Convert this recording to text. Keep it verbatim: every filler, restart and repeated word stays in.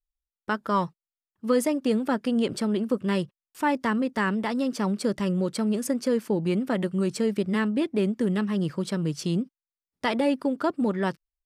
Parkour. Với danh tiếng và kinh nghiệm trong lĩnh vực này, Fight tám mươi tám đã nhanh chóng trở thành một trong những sân chơi phổ biến và được người chơi Việt Nam biết đến từ năm hai nghìn không trăm mười chín. Tại đây cung cấp một loạt